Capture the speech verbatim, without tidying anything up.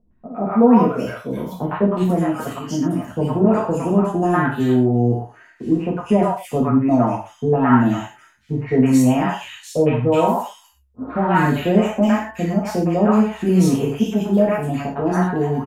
לא יהיה עכשיו, עכשיו קובלות קובלות לנו, יש עכשיו קובלות לנו, ουσιανία, εδώ κάνετε ένα κενό τελειώδες κλίνη, εκεί που βλέπουμε στα πλάνα του